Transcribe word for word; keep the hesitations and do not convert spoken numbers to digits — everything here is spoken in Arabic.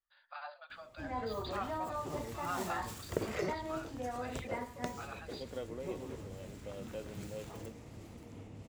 فترة قليلة على حسب